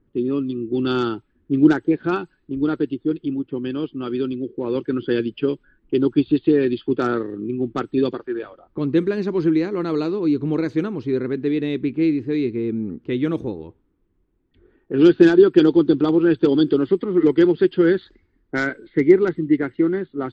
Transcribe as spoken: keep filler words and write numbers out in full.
tenido ninguna ninguna queja, ninguna petición y mucho menos no ha habido ningún jugador que nos haya dicho que no quisiese disputar ningún partido a partir de ahora. ¿Contemplan esa posibilidad? ¿Lo han hablado? Oye, ¿cómo reaccionamos si de repente viene Piqué y dice, oye, que, que yo no juego? Es un escenario que no contemplamos en este momento. Nosotros lo que hemos hecho es uh, seguir las indicaciones, las